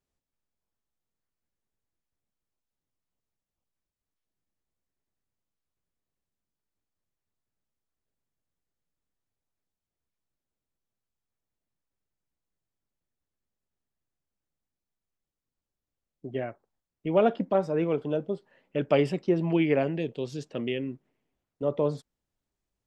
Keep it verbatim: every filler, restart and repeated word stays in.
Ya. Igual aquí pasa, digo, al final, pues, el país aquí es muy grande, entonces también, no todos